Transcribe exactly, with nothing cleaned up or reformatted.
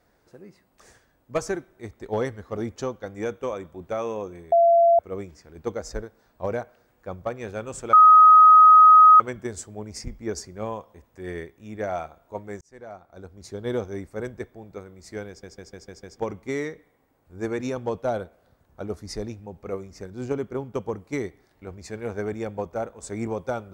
servicio. Va a ser, este, o es mejor dicho, candidato a diputado de la provincia. Le toca hacer ahora campaña ya no solamente en su municipio, sino este, ir a convencer a, a los misioneros de diferentes puntos de Misiones por qué deberían votar al oficialismo provincial. Entonces yo le pregunto por qué los misioneros deberían votar o seguir votando